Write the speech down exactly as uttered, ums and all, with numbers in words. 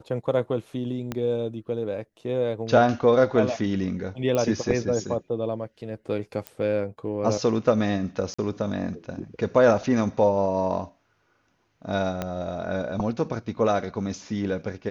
c'è ancora quel feeling eh, di quelle vecchie, C'è comunque ancora è quel la- feeling. quindi è la Sì, sì, sì, ripresa è sì. fatta dalla macchinetta del caffè ancora. Assolutamente, assolutamente. Che poi alla fine è un po'... eh, è è molto particolare come stile perché